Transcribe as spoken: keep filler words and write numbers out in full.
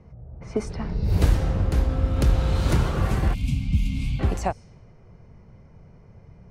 Sister. It's her.